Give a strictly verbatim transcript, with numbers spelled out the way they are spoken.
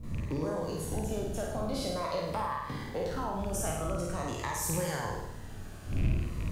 Well, it's it's a condition that it how more psychologically as well.